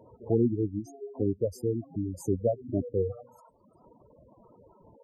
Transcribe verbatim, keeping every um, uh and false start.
pour les grévistes, pour les personnes qui se battent contre